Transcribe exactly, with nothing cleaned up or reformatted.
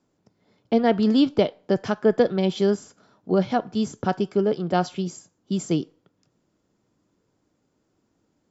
and I believe that the targeted measures will help these particular industries he said